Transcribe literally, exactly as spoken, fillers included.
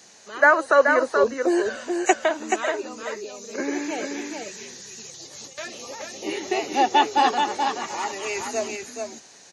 That was so beautiful. That was so beautiful.